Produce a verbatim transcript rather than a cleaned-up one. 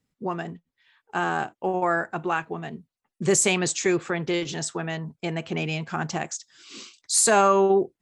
woman uh, or a Black woman. The same is true for Indigenous women in the Canadian context. So